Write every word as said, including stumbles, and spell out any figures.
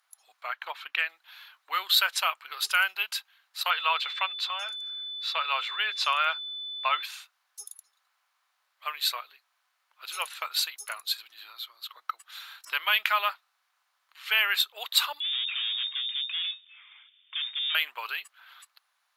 or back off again. Wheel setup, we've got standard, slightly larger front tyre, slightly larger rear tyre, both, only slightly. I do love the fact the seat bounces when you do that as well, that's quite cool. Then main colour, various autumn main body,